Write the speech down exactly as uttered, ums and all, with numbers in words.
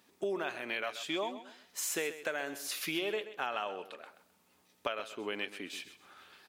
una generación se transfiere a la otra para su beneficio.